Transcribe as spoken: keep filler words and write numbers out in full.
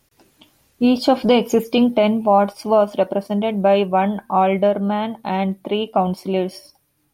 Each of the existing ten wards was represented by one alderman and three councillors.